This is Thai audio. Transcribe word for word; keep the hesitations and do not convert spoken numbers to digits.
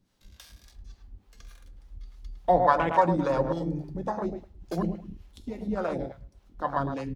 ออกมาได้ก็ดีแล้วมึงไม่ต้องไปอุ้ยเครียดที่อะไรกับมันเลย